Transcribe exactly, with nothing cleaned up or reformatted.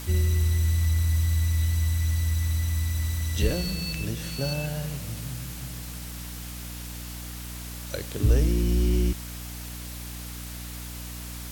Gently fly like a lake.